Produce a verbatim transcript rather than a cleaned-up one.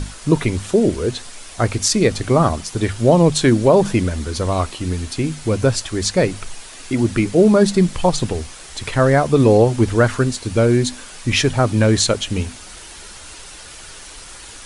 Looking forward, I could see at a glance that if one or two wealthy members of our community were thus to escape, it would be almost impossible to carry out the law with reference to those who should have no such means.